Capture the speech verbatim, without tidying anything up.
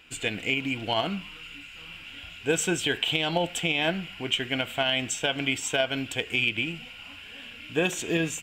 In eighty-one. This is your camel tan, which you're going to find seventy-seven to eighty. This is